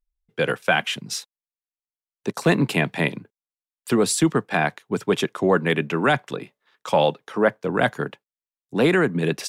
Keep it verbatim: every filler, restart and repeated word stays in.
bitter factions. The Clinton campaign, through a super PAC with which it coordinated directly, called Correct the Record, later admitted to